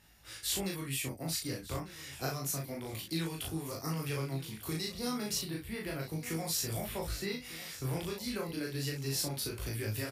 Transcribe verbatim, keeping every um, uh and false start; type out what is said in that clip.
son évolution en ski alpin. À vingt-cinq ans donc, il retrouve un environnement qu'il connaît bien, même si depuis eh bien, la concurrence s'est renforcée. Vendredi, lors de la deuxième descente prévue à Verdun,